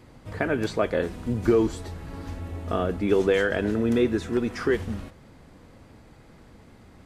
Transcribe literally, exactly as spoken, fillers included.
Kind of just like a ghost uh, deal there. And then we made this really trick